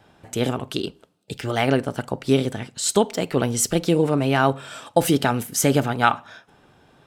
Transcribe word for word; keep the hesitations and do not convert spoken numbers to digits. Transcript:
Van oké, okay, ik wil eigenlijk dat dat kopieergedrag stopt. Ik wil een gesprek hierover met jou. Of je kan zeggen van ja,